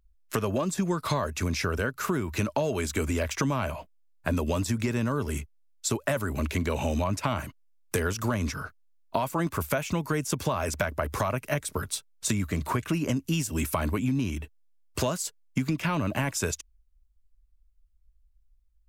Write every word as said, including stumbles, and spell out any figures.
For the ones who work hard to ensure their crew can always go the extra mile, and the ones who get in early so everyone can go home on time, there's Grainger, offering professional-grade supplies backed by product experts so you can quickly and easily find what you need. Plus, you can count on access to